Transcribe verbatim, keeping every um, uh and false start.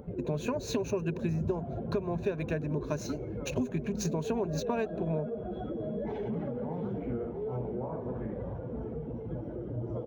Les tensions, si on change de président comme on fait avec la démocratie, je trouve que toutes ces tensions vont disparaître pour moi.